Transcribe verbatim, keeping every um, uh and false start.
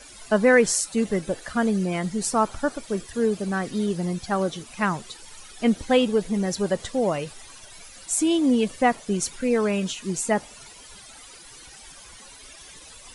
a very stupid but cunning man who saw perfectly through the naive and intelligent Count, and played with him as with a toy. Seeing the effect these prearranged recep